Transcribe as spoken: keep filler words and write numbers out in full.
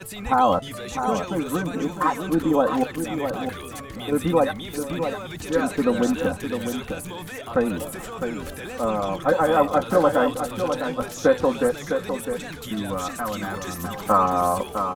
Palette. Palette would be like, would be like, it would be like, it would be like, to the winter, to the winter. Crazy, crazy. Uh, I, I, I feel like I, I feel like I special debt, special debt to uh, Alan Adams. Uh, uh.